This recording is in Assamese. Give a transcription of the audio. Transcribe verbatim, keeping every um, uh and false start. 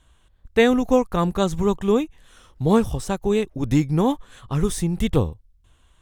তেওঁলোকৰ কাম-কাজবোৰক লৈ মই সঁচাকৈয়ে উদ্বিগ্ন আৰু চিন্তিত।